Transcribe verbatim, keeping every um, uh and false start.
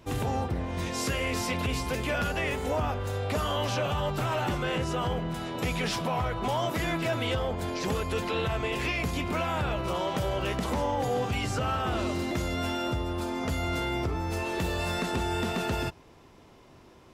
Fou, c'est si triste que des fois, quand je rentre à la maison et que je parque mon vieux camion, je vois toute l'Amérique qui pleure dans mon rétroviseur.